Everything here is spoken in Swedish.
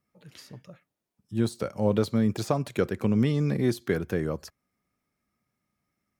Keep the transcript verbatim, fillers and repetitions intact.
lite sånt där. Just det, och det som är intressant tycker jag att ekonomin i spelet är ju att